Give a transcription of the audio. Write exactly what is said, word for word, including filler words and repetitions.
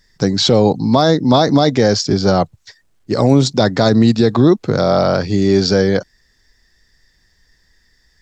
things. So my my my guest is uh he owns That Guy Media Group. Uh, he is a